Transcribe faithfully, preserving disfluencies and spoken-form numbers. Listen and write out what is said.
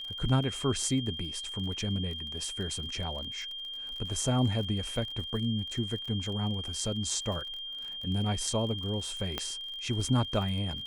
I could not at first see the beast from which emanated this fearsome challenge, but the sound had the effect of bringing the two victims around with a sudden start, and then I saw the girl's face. She was not Diane.